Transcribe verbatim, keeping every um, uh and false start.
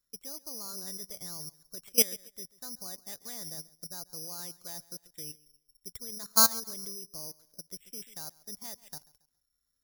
We drove along under the elms, which here stood somewhat at random about the wide grassless street, between the high windowy bulks of the shoe shops and hat shops.